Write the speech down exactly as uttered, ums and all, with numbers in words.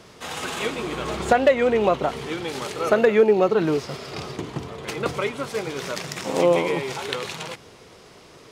Sunday evening ಮಾತ್ರ Sunday evening ಮಾತ್ರ leave sir. ಇನ್ನು ಪ್ರೈಸಸ್ ಏನಿದೆ ಸರ್?